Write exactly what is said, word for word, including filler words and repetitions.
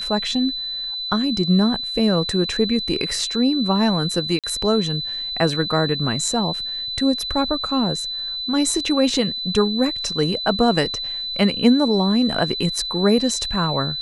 reflection, I did not fail to attribute the extreme violence of the explosion, as regarded myself, to its proper cause, my situation directly above it, and in the line of its greatest power.